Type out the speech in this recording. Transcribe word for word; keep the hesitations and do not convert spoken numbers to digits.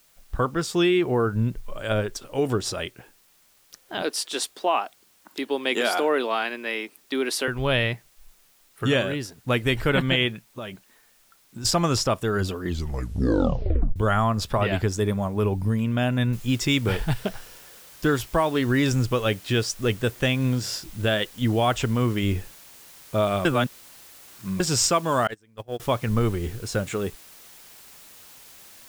purposely or uh, it's oversight? No, it's just plot. People make yeah. a storyline and they do it a certain way for yeah, no reason. Like they could have made like some of the stuff there is a reason. Like Brown's probably yeah. because they didn't want little green men in E T, but there's probably reasons. But like just like the things that you watch a movie. Uh, this is summarizing the whole fucking movie essentially.